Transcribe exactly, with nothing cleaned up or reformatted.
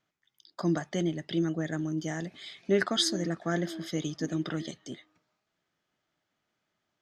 Combatté nella prima guerra mondiale, nel corso della quale fu ferito da un proiettile.